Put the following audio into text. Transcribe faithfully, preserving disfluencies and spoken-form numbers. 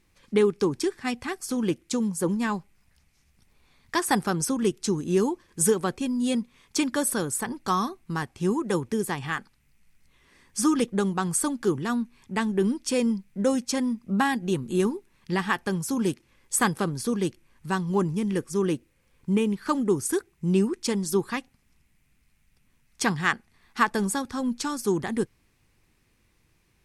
đều tổ chức khai thác du lịch chung giống nhau. Các sản phẩm du lịch chủ yếu dựa vào thiên nhiên trên cơ sở sẵn có mà thiếu đầu tư dài hạn. Du lịch đồng bằng sông Cửu Long đang đứng trên đôi chân ba điểm yếu là hạ tầng du lịch, sản phẩm du lịch và nguồn nhân lực du lịch, nên không đủ sức níu chân du khách. Chẳng hạn, hạ tầng giao thông cho dù đã được